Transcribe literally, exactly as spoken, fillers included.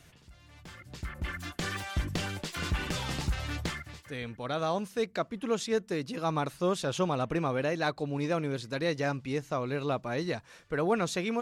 Temporada once, capítulo siete. Llega marzo, se asoma la primavera y la comunidad universitaria ya empieza a oler la paella. Pero bueno, seguimos